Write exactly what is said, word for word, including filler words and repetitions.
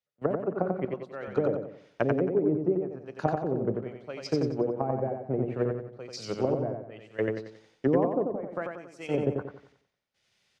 The rest of the country looks very good. And I think what you're seeing is a decoupling between places with high vaccination rates and places with low vaccination rates. You're also, quite frankly, seeing a